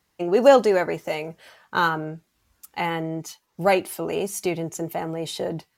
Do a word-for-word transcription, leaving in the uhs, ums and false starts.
We will do everything. Um, and rightfully, students and families should